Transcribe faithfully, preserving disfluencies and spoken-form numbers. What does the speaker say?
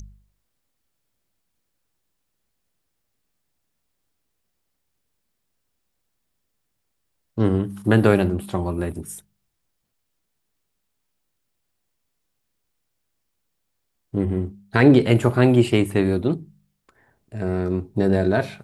Hı hı. Ben de oynadım Stronghold Legends. Hı hı. Hangi en çok hangi şeyi seviyordun? Ee, ne derler?